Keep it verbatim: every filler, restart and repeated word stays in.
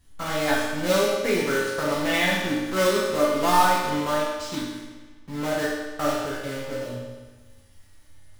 I ask no favors from a man who throws what lies in my teeth, muttered Arthur angrily.